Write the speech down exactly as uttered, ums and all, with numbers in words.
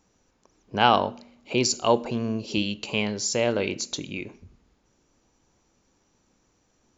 Now he's hoping he can sell it to you.